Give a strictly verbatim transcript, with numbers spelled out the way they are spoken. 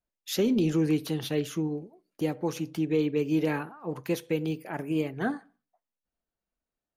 Zein iruditzen zaizu diapositibei begira aurkezpenik argiena?